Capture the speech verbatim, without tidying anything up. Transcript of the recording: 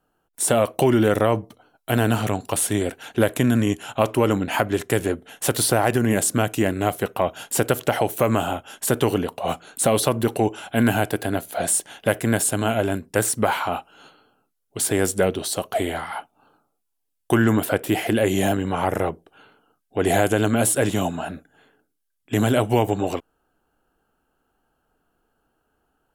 سأقول للرب: أنا نهر قصير لكنني أطول من حبل الكذب. ستساعدني أسماكي النافقة، ستفتح فمها، ستغلقه. سأصدق أنها تتنفس لكن السماء لن تسبح، وسيزداد الصقيع. كل مفاتيح الأيام مع الرب، ولهذا لم أسأل يوما: لما الأبواب مغلقة؟